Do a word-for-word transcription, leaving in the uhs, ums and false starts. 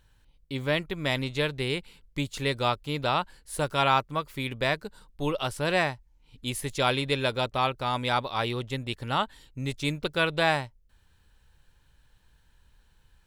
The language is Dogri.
इवेंट मैनेजर दे पिछले गाह्कें दा सकारात्मक फीडबैक पुरअसर ऐ, इस चाल्ली दे लगातार कामयाब आयोजन दिक्खना नचिंत करदा ऐ।